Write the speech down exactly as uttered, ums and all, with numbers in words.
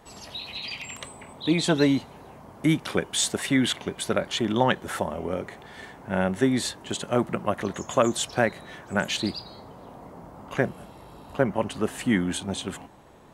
These are the E-clips, the fuse clips that actually light the firework, and these just open up like a little clothes peg and actually clamp, clamp onto the fuse, and they sort of